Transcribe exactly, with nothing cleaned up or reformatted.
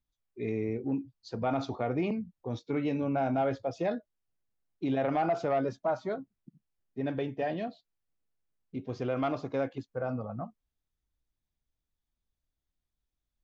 eh, un, se van a su jardín, construyen una nave espacial y la hermana se va al espacio, tienen veinte años y pues el hermano se queda aquí esperándola, ¿no?